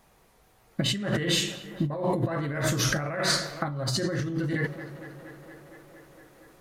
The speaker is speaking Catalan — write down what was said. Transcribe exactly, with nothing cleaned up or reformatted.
Així mateix, va ocupar diversos càrrecs en la seva junta directiva.